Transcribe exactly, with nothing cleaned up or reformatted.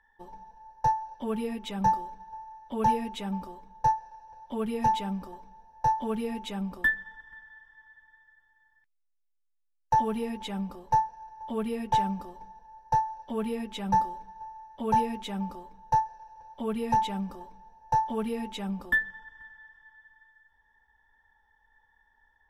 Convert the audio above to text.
Audio Jungle, Audio Jungle, Audio Jungle, Audio Jungle, Audio Jungle, Audio Jungle, Audio Jungle, Audio Jungle, Audio Jungle, Audio Jungle.